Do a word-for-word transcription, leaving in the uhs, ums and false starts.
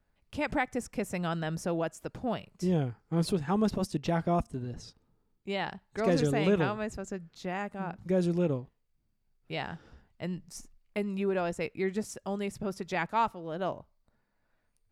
Can't practice kissing on them, so what's the point? Yeah. I'm supposed, how am I supposed to jack off to this? Yeah. Girls are, are saying, little. How am I supposed to jack off? You guys are little. Yeah. And and you would always say, you're just only supposed to jack off a little.